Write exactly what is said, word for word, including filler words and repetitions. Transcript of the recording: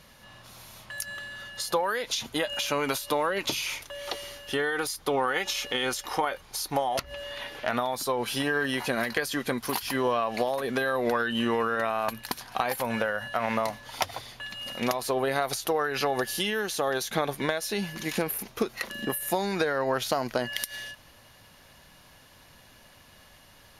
Storage, yeah, showing the storage. Here the storage is quite small, and also here you can, I guess you can put your uh, wallet there or your um, iPhone there, I don't know. And also we have storage over here. Sorry, it's kind of messy. You can f put your phone there or something.